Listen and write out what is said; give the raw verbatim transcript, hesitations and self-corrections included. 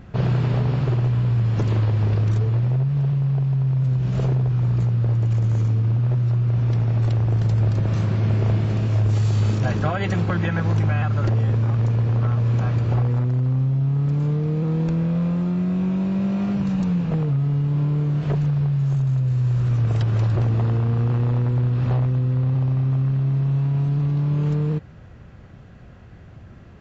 Dai, togliti un po' il B M W di merda da dietro. Ah, dai.